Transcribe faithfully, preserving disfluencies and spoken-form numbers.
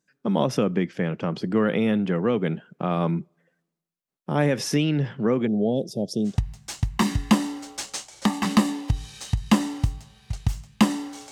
I'm also a big fan of Tom Segura and Joe Rogan. Um, I have seen Rogan once. I've seen...